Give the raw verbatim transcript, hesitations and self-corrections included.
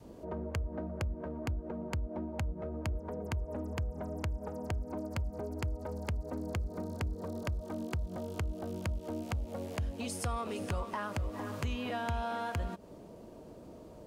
You saw me go out the other night.